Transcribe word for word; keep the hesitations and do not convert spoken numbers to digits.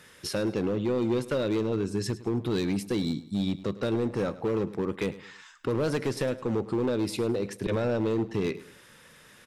Interesante, ¿no? Yo, yo estaba viendo desde ese punto de vista y, y totalmente de acuerdo, porque por más de que sea como que una visión extremadamente